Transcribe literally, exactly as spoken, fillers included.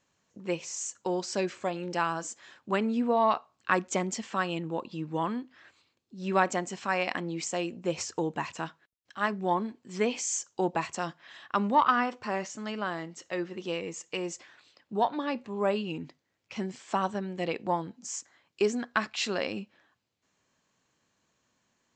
this also framed as when you are identifying what you want, you identify it and you say this or better. I want this or better. And what I've personally learned over the years is what my brain can fathom that it wants isn't actually